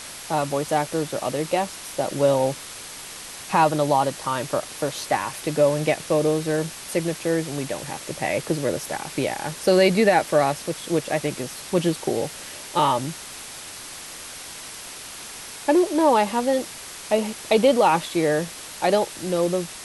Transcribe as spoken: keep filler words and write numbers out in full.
uh, voice actors or other guests that will have an allotted time for, for staff to go and get photos or signatures, and we don't have to pay because we're the staff. Yeah, so they do that for us, which which I think is which is cool. Um, I don't know. I haven't. I I did last year. I don't know the